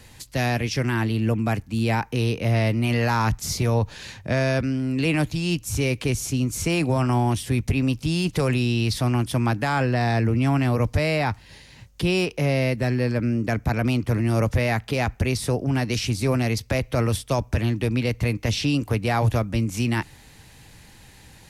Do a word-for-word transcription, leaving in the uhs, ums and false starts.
regionali in Lombardia e eh, nel Lazio. Ehm, le notizie che si inseguono sui primi titoli sono insomma dall'Unione Europea che eh, dal, dal Parlamento dell'Unione Europea che ha preso una decisione rispetto allo stop nel duemilatrentacinque di auto a benzina